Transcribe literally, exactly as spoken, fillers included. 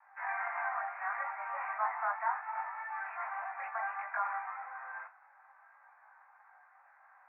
பார்த்தா ட்ரை பண்ணிட்டு இருக்காங்க.